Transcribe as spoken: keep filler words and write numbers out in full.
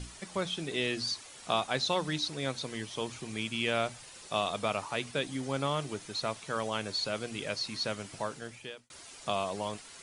My question is, uh, I saw recently on some of your social media uh, about a hike that you went on with the South Carolina seven, the S C seven partnership, uh, along